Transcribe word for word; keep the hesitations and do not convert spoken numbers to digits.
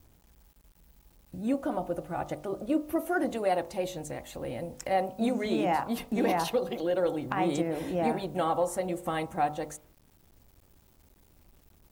you come up with a project. You prefer to do adaptations, actually, and, and you read. Yeah. You, you yeah. actually literally read. I do, yeah. You read novels and you find projects